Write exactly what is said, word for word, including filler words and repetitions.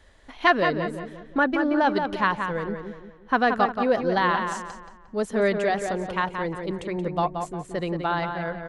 "Heavens, my beloved Catherine, have I got you at last?" was her address on Catherine's entering the box and sitting by her.